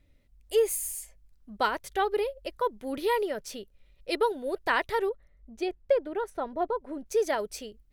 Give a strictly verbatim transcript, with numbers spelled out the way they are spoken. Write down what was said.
ଇସ୍, ବାଥ୍‌ଟବ୍‌ରେ ଏକ ବୁଢ଼ିଆଣୀ ଅଛି, ଏବଂ ମୁଁ ତା'ଠାରୁ ଯେତେ ଦୂର ସମ୍ଭବ ଘୁଞ୍ଚିଯାଉଛି।